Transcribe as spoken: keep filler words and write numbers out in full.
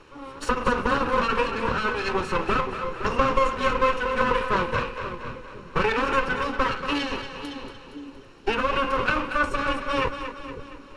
sallallahu alaihi wa alihi wasallam, Allah was the Almighty glorified them. But in order to do that, in order to emphasize the